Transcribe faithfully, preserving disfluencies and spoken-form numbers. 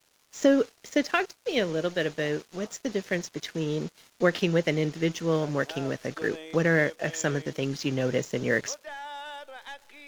So so talk to me a little bit about what's the difference between working with an individual and working with a group? What are, uh, some of the things you notice in your ex